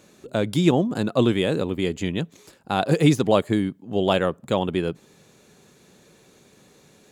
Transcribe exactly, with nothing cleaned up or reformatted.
uh, Guillaume and Olivier, Olivier Junior Uh, he's the bloke who will later go on to be the